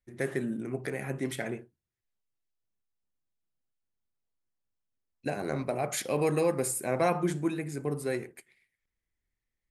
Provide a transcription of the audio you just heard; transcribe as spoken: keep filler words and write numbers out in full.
الحتات اللي ممكن اي حد يمشي عليها. لا انا ما بلعبش ابر لور، بس انا بلعب بوش بول ليجز برضه زيك.